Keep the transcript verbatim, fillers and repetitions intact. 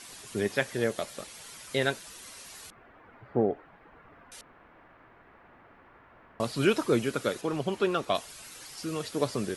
めちゃくちゃ良かった。え、なんか、そう。あ、そう、住宅街、住宅街。これも本当になんか、普通の人が住んでる。